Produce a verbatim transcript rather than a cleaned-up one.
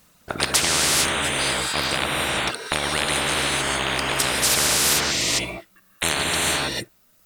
already